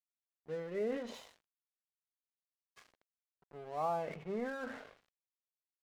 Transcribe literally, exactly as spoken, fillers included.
There it is. Right here.